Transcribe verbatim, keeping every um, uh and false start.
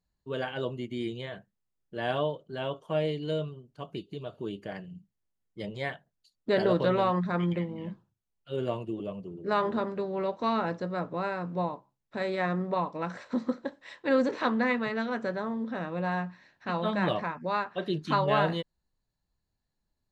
เวลาอารมณ์ดีๆเงี้ยแล้วแล้วค่อยเริ่มท็อปิกที่มาคุยกันอย่างเงี้ยเดี๋ยวหนูแต่ละคนจะลองเป็นยังทำดู ไงอะเออลองดูลองดูลองทำดูแล้วก็อาจจะแบบว่าบอกพยายามบอกรักเขาไม่รู้จะทำได้ไหมแล้วก็อาจจะต้องหาเวลาหาไม่โอกาสต้องหรอกถามว่าเพราะจริงเขาอะๆแล้วเนี่ย